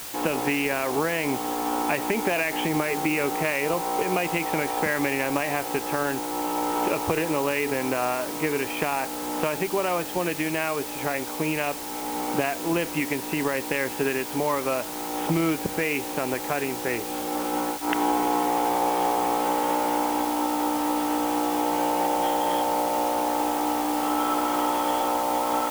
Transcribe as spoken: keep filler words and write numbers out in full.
of the uh, ring, I think that actually might be okay. It'll, it might take some experimenting. I might have to turn, uh, put it in the lathe and uh, give it a shot. So I think what I just want to do now is to try and clean up that lip you can see right there so that it's more of a smooth face on the cutting face.